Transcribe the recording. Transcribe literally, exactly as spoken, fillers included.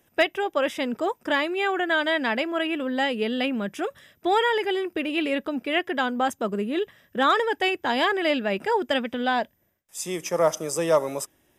Petro Poroshenko கிரைமியாவுடனான நடைமுறையில் உள்ள எல்லை மற்றும் போராளிகளின் பிடியில் இருக்கும் கிழக்கு டான்பாஸ் பகுதியில் ராணுவத்தை தயார் நிலையில் வைக்க உத்தரவிட்டுள்ளார்.